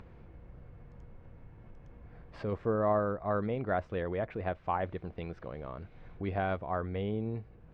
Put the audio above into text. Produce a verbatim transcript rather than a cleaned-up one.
So for our, our main grass layer, we actually have five different things going on. We have our main